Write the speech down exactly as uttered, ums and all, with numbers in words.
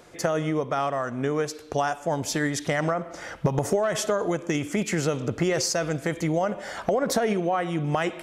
Tell you about our newest platform series camera. But before I start with the features of the P S seven fifty-one, I want to tell you why you might